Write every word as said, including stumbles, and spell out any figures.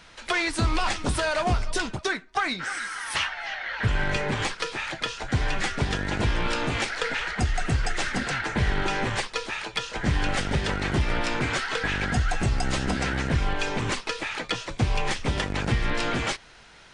Freeze them up. I said I want two, three, freeze.